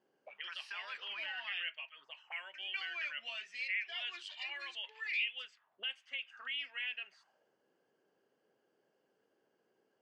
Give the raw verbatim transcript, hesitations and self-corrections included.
It was a, a horrible American ripoff. It was a horrible no, American ripoff. No, it wasn't. It that was, was horrible. It was great. It was, let's take three random...